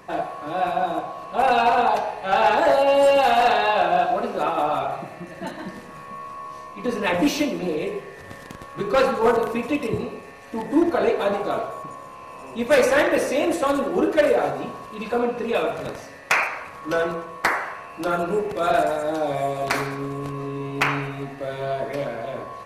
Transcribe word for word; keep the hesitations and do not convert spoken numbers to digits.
What is ah? It is an addition made because we want to fit it in to two Kalai Adikal. If I sang the same song in Uru Kalai Adi, it will come in three avartanas. Nan, nan,